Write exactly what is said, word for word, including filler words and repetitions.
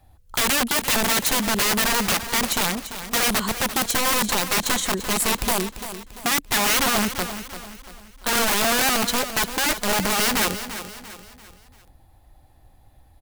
आरोग्य केंद्राच्या बिलावर डॉक्टरच्या आणि वाहतुकीच्या जागेच्या शुल्कासाठी मी तयार राहतो आणि मला माझ्या एकूण अनुभवावर